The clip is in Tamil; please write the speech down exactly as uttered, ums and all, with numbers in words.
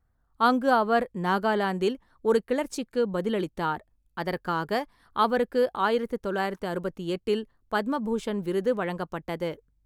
அங்கு அவர் நாகாலாந்தில் ஒரு கிளர்ச்சிக்கு பதிலளித்தார், அதற்காக அவருக்கு ஆயிரத்து தொள்ளாயிரத்து அறுபத்தி எட்டில் பத்ம பூஷன் விருது வழங்கப்பட்டது.